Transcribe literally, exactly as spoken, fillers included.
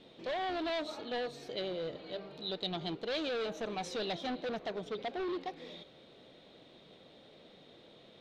Todos los, los eh, lo que nos entregue de información la gente en esta consulta pública